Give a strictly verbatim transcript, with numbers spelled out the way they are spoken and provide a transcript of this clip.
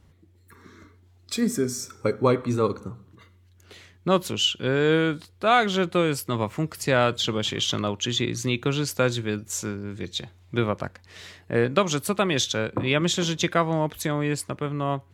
Jesus. Wipe i za okno. No cóż, yy, także to jest nowa funkcja, trzeba się jeszcze nauczyć z niej korzystać, więc yy, wiecie, bywa tak. Yy, dobrze, co tam jeszcze? Ja myślę, że ciekawą opcją jest na pewno